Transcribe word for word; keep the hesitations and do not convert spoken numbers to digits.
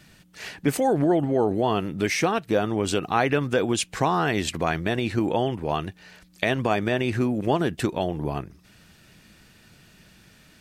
Before World War One, the shotgun was an item that was prized by many who owned one and by many who wanted to own one.